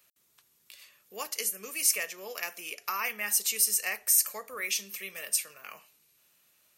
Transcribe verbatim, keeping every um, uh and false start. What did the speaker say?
What is the movie schedule at the I Massachusetts X Corporation three minutes from now?